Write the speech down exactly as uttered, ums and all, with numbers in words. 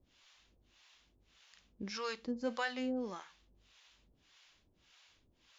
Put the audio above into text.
джой ты заболела